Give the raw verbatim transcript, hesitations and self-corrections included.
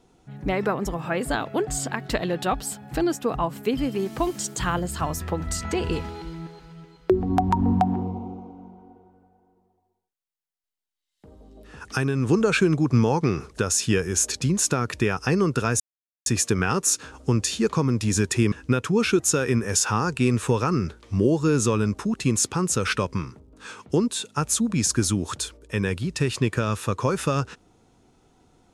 Mehr über unsere Häuser und aktuelle Jobs findest du auf w w w punkt thaleshaus punkt d e. Einen wunderschönen guten Morgen. Das hier ist Dienstag, der einunddreißigste März und hier kommen diese Themen. Naturschützer in S H gehen voran. Moore sollen Putins Panzer stoppen. Und Azubis gesucht. Energietechniker, Verkäufer.